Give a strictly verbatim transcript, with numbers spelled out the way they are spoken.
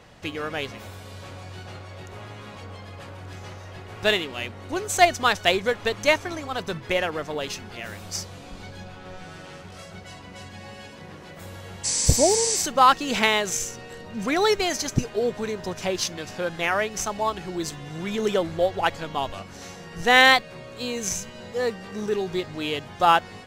but you're amazing. But anyway, wouldn't say it's my favourite, but definitely one of the better Revelation pairings. Fallen Tsubaki has... Really, there's just the awkward implication of her marrying someone who is really a lot like her mother. That is a little bit weird, but